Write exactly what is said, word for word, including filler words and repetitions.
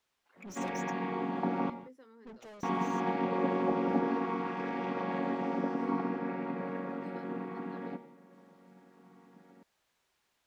Exacto. Empezamos entonces. Entonces, Iván, cuéntame.